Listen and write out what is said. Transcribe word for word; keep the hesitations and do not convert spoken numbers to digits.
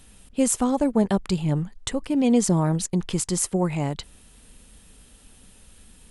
His father went up to him, took him in his arms, and kissed his forehead.